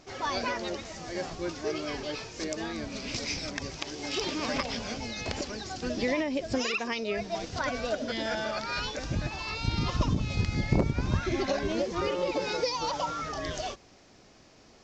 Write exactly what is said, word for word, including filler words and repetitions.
I guess Quinn's running away with my family and kind of gets. You're gonna hit somebody behind you. Yeah.